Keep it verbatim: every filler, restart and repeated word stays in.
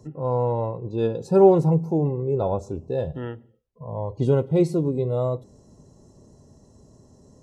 어, 이제 새로운 상품이 나왔을 때 음. 어, 기존의 페이스북이나